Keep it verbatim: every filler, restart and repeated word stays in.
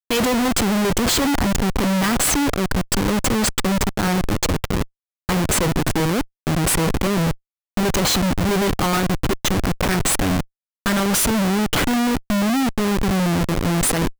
Favorable to re-addition and open Maxi open to Lotus twenty-five Ethiopia. And I said before, and I say again, re-addition really are the picture of cancer. And also you can maneuver the number inside